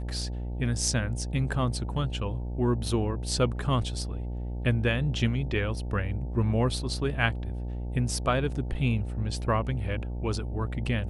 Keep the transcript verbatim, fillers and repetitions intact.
acts, in a sense inconsequential, were absorbed subconsciously, and then Jimmie Dale's brain, remorselessly active, in spite of the pain from his throbbing head, was at work again.